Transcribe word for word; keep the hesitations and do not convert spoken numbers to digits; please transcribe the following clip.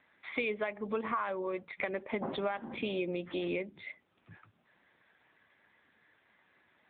sydd â gwblhawd gan y pedwar tîm i gyd.